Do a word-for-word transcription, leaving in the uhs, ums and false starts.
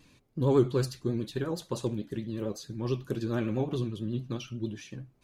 Новый пластиковый материал, способный к регенерации, может кардинальным образом изменить наше будущее.